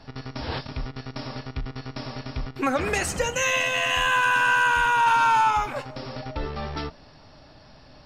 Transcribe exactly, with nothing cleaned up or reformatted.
Mister Nim!